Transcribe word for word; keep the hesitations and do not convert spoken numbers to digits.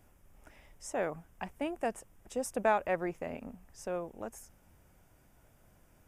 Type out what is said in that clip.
So I think that's just about everything. So let's